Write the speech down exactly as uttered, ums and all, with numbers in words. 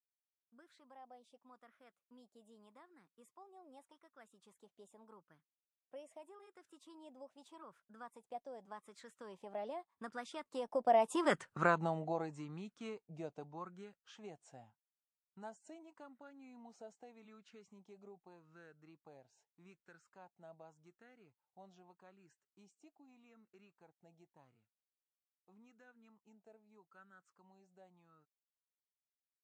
Бывший барабанщик Motorhead Микки Ди недавно исполнил несколько классических песен группы. Происходило это в течение двух вечеров, двадцать пятого — двадцать шестого февраля, на площадке Кооперативет в родном городе Микки, Гетеборге, Швеция. На сцене компанию ему составили участники группы The Drippers, Виктор Скат на бас-гитаре, он же вокалист, и Стик Уильям Рикард на гитаре. В недавнем интервью канадскому изданию